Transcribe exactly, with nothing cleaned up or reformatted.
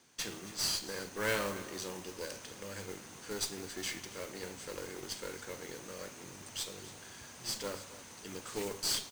Now Brown is onto that, and I have a person in the Fishery Department, a young fellow who was photocopiing at night and some stuff in the courts